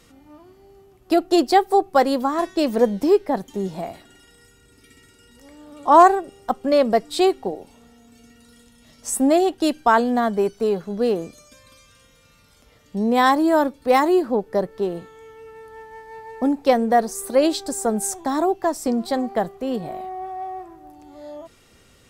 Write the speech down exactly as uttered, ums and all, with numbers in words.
क्योंकि जब वो परिवार की वृद्धि करती है और अपने बच्चे को स्नेह की पालना देते हुए न्यारी और प्यारी होकर के उनके अंदर श्रेष्ठ संस्कारों का सिंचन करती है,